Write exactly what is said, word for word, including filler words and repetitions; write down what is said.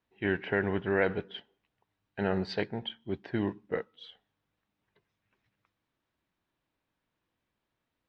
He returned with a rabbit, and on the second with two birds.